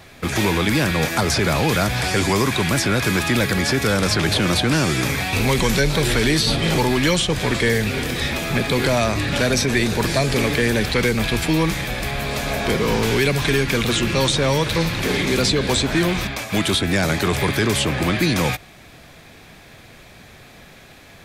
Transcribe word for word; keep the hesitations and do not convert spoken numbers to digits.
El fútbol boliviano, al ser ahora el jugador con más edad en vestir la camiseta de la selección nacional. Muy contento, feliz, orgulloso porque me toca dar ese día importante en lo que es la historia de nuestro fútbol. Pero hubiéramos querido que el resultado sea otro, que hubiera sido positivo. Muchos señalan que los porteros son como el vino.